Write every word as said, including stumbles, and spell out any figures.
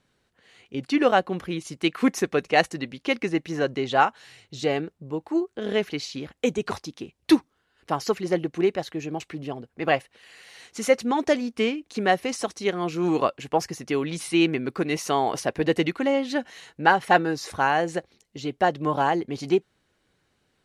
Et tu l'auras compris si t'écoutes ce podcast depuis quelques épisodes déjà, j'aime beaucoup réfléchir et décortiquer tout. Enfin, sauf les ailes de poulet parce que je mange plus de viande. Mais bref, c'est cette mentalité qui m'a fait sortir un jour, je pense que c'était au lycée, mais me connaissant, ça peut dater du collège, ma fameuse phrase « J'ai pas de morale, mais j'ai des